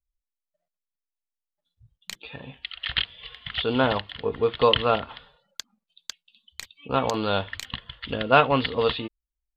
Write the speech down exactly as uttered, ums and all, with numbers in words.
Okay, so now we've got that that one there. Now that one's obviously